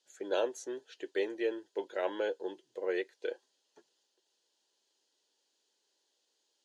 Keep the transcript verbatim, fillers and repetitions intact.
Finanzen, Stipendien, Programme und Projekte.